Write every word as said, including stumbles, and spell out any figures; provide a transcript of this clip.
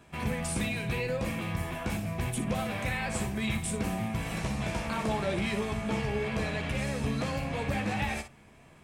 Quick, see a little, two bottle gas for me too. I wanna hear her more when I get her alone or when I ask.